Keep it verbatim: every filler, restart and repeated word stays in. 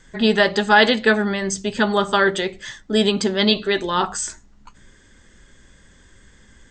argue that divided governments become lethargic, leading to many gridlocks.